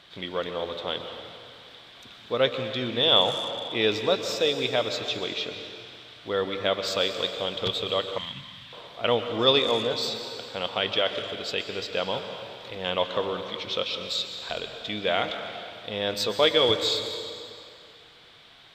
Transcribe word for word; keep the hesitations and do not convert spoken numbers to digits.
can be running all the time. What I can do now is, let's say we have a situation where we have a site like contoso dot com. I don't really own this. I kind of hijacked it for the sake of this demo, and I'll cover in future sessions how to do that. And so if I go, it's